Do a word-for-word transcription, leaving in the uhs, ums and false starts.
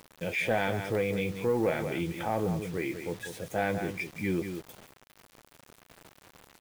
a sham training program in Coventry for disadvantaged youth.